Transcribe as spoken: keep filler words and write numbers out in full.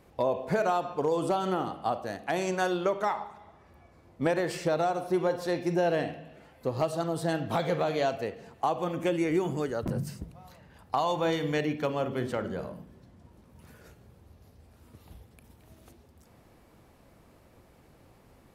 और फिर आप रोज़ाना आते हैं, ऐनल लुका, मेरे शरारती बच्चे किधर हैं? तो हसन हुसैन भागे भागे आते, आप उनके लिए यूँ हो जाते थे, आओ भाई मेरी कमर पे चढ़ जाओ।